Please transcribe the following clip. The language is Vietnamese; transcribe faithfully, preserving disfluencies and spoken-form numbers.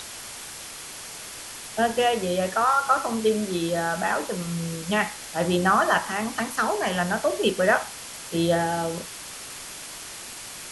OK, vậy có có thông tin gì, ờ, báo giùm nha, tại vì nói là tháng tháng sáu này là nó tốt nghiệp rồi đó, thì, ờ